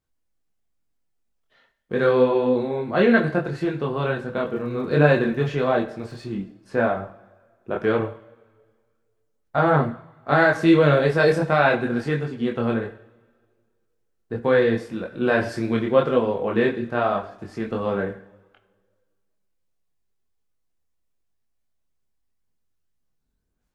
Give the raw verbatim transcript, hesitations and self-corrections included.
Pero um, hay una que está a trescientos dólares acá, pero no, es la de treinta y dos gigabytes. No sé si sea la peor. Ah, ah, sí, bueno, esa, esa está de trescientos y quinientos dólares. Después la, la de cincuenta y cuatro O L E D está a setecientos dólares.